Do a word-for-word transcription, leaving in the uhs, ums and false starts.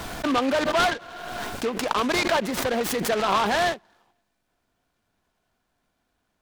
मंगल पर, क्योंकि अमेरिका जिस तरह से चल रहा है